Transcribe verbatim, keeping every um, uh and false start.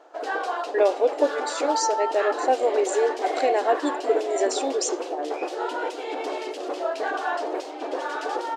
Leur reproduction serait alors favorisée après la rapide colonisation de ces plages.